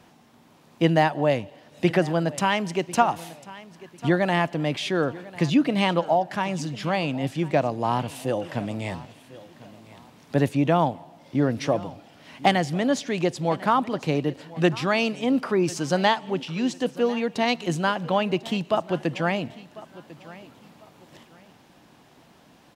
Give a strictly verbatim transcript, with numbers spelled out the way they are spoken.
in that way. Because when the times get tough, you're going to have to make sure, because you can handle all kinds of drain if you've got a lot of fill coming in. But if you don't, you're in trouble. And as ministry gets more complicated, the drain increases, and that which used to fill your tank is not going to keep up with the drain.